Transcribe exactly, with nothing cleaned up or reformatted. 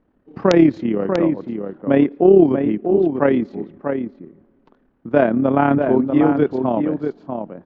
praise you, O God. May all the peoples praise you. Then the land will yield its harvest.